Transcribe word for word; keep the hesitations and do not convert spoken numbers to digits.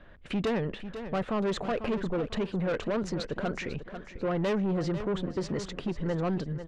If you don't, my father is quite capable of taking her at once into the country, though I know he has important business to keep him in London.